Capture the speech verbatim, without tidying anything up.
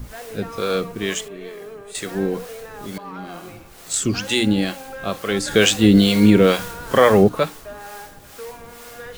Это прежде всего именно суждение о происхождении мира пророка.